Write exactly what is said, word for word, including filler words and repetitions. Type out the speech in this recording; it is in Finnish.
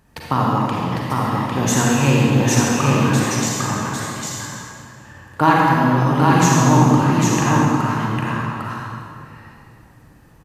Pallokenttä, pallot, joissa oli heillä, joissa oli heilaisesta kaunasesta. Kartanolla oli iso honka, iso honka.